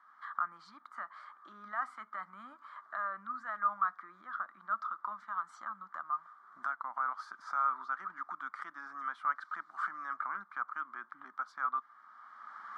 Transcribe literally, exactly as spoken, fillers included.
en Égypte. Et là, cette année, euh, nous allons accueillir une autre conférencière notamment. D'accord. Alors, ça vous arrive du coup de créer des animations exprès pour Féminin Pluriel, puis après de les passer à d'autres